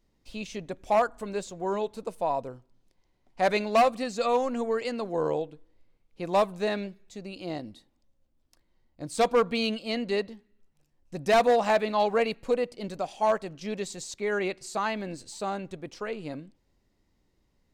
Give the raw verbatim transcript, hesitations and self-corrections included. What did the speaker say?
he should depart from this world to the Father. Having loved his own who were in the world, he loved them to the end. And supper being ended, the devil having already put it into the heart of Judas Iscariot, Simon's son, to betray him,